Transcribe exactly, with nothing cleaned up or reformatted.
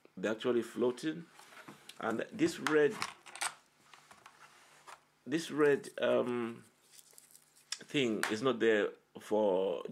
they're actually floating. And this red this red um thing is not there for